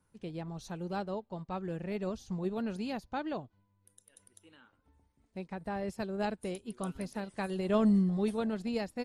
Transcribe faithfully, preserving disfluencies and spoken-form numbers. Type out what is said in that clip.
que ya hemos saludado, con Pablo Herreros. Muy buenos días, Pablo. Gracias, Cristina. Encantada de saludarte. Y con César Calderón. Muy buenos días, César.